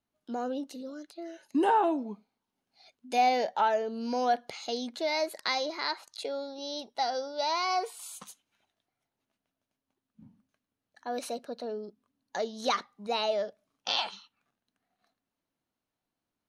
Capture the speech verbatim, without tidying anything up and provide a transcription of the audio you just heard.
Mommy, do you want to? No! There are more pages. I have to read the rest. I wish I put a, a yap there.